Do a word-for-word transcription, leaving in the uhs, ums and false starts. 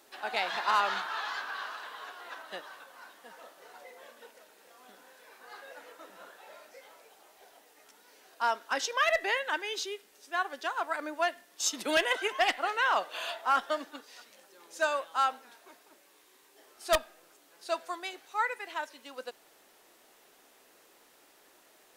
Okay. Um, um, uh, she might have been. I mean, she's out of a job, right? I mean, what? She doing anything? I don't know. Um, so, um, so, so for me, part of it has to do with the